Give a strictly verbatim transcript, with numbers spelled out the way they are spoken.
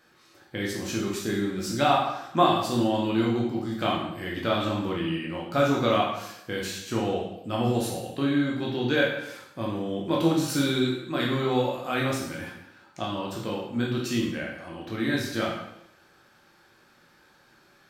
えー、いつも収録しているんですが、まあそのあの両国国技館、えー、ギタージャンボリーの会場から、えー、出張生放送ということで、あのまあ当日まあいろいろありますんでね、あのちょっと面倒ちいんで、あのとりあえずじゃあ